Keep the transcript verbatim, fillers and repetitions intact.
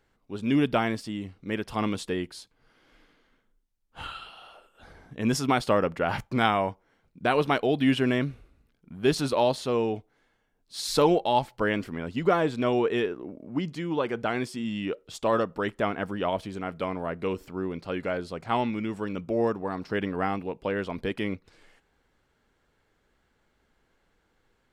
was new to Dynasty, made a ton of mistakes. And this is my startup draft. Now, that was my old username. This is also so off-brand for me. Like, you guys know, it. we do like a Dynasty startup breakdown every offseason I've done where I go through and tell you guys like how I'm maneuvering the board, where I'm trading around, what players I'm picking.